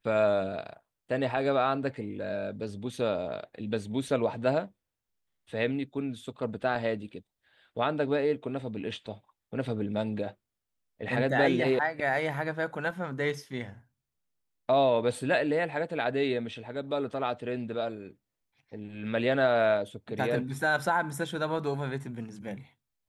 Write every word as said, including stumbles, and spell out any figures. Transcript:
ف تاني حاجة بقى عندك البسبوسة البسبوسة لوحدها، فاهمني، يكون السكر بتاعها هادي كده. وعندك بقى ايه الكنافة بالقشطة، كنافة بالمانجا، الحاجات انت بقى اللي اي هي. حاجه اي حاجه فيها كنافه دايس فيها. اه بس لا، اللي هي الحاجات العادية، مش الحاجات بقى اللي طالعة ترند بقى، ال- المليانة بتاعت سكريات. البس... انا بصراحه البيستاشيو ده برضه اوفر ريتد بالنسبه لي.